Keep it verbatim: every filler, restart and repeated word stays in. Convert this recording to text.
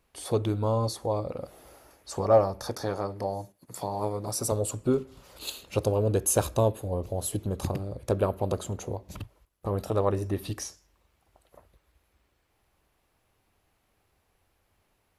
soit demain, soit, euh, soit là, là, très très ra- dans, enfin, euh, incessamment sous peu. J'attends vraiment d'être certain pour, euh, pour ensuite mettre, à- établir un plan d'action, tu vois. Ça permettrait d'avoir les idées fixes.